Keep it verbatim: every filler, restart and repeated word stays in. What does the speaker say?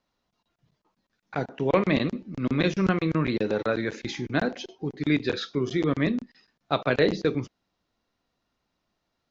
Actualment, només una minoria de radioaficionats utilitza exclusivament aparells de construcció.